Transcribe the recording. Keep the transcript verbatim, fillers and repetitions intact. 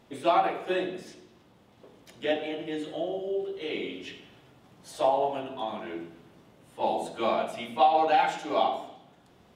exotic things. Yet in his old age, Solomon honored false gods. He followed Ashtaroth,